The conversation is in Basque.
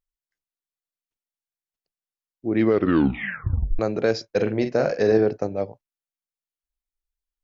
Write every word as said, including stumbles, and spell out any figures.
Uribarri San Andres ermita ere bertan dago.